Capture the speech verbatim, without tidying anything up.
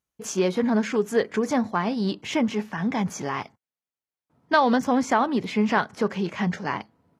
企业宣传的数字逐渐怀疑甚至反感起来。那我们从小米的身上就可以看出来，